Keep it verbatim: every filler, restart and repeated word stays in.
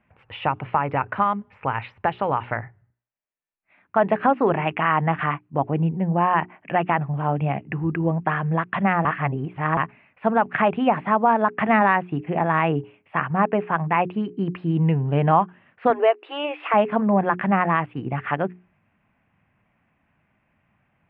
shopify.com slash special offer ก่อนจะเข้าสู่รายการนะคะบอกไว้นิดนึงว่ารายการของเราเนี่ยดูดวงตามลัคนาราศีนะคะสำหรับใครที่อยากทราบว่าลัคนาราศีคืออะไรสามารถไปฟังได้ที่ อี พี หนึ่งเลยเนาะส่วนเว็บที่ใช้คำนวณลัคนาราศีนะคะก็